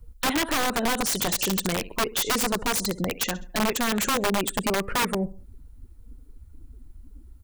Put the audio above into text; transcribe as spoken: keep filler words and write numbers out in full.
I have, however, another suggestion to make, which is of a positive nature, and which I am sure will meet with your approval.